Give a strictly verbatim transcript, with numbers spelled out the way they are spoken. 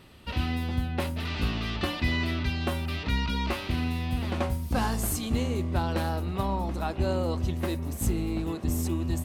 Fasciné par la mandragore qu'il fait pousser au-dessous de